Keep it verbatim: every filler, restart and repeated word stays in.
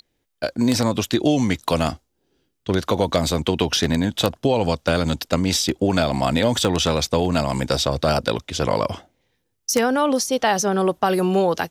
niin sanotusti ummikkona tulit koko kansan tutuksi, niin nyt sä oot puoli vuotta elänyt tätä missi-unelmaa. Niin onko se ollut sellaista unelmaa, mitä sä oot ajatellutkin sen oleva? Se on ollut sitä ja se on ollut paljon muuta.